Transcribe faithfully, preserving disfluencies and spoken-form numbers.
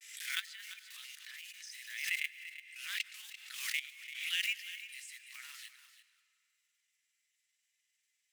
ᱨᱟᱡᱽᱟᱹᱨᱤ ᱵᱟᱝ ᱛᱷᱟᱭᱤ ᱥᱮᱫᱟᱭ ᱨᱮ ᱨᱟᱥᱴᱨᱚ ᱠᱟᱹᱣᱰᱤ ᱟᱹᱨᱤ ᱮᱥᱮᱫ ᱯᱟᱲᱟᱣ ᱞᱮᱱᱟ।